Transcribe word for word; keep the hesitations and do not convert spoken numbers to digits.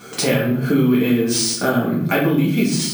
Tim, who is, um, I believe he's